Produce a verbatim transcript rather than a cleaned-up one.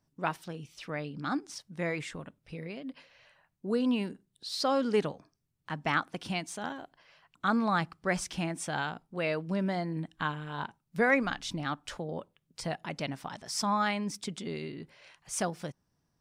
roughly three months, very short period, we knew so little about the cancer. Unlike breast cancer, where women are very much now taught to identify the signs, to do self